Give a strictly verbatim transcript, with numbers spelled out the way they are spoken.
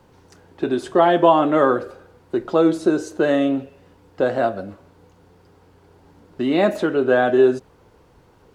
to describe on earth the closest thing to heaven? The answer to that is